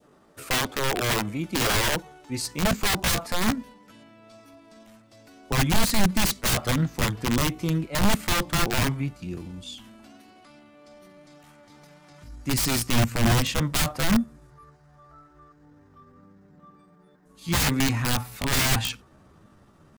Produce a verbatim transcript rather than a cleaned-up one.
photo or video with info button, or using this button for deleting any photo or videos. This is the information button. Here we have flash